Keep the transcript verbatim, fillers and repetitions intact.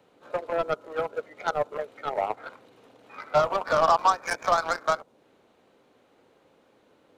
Somewhere on the field, if you cannot blink, come off. Uh, we'll go. I might just try and route back.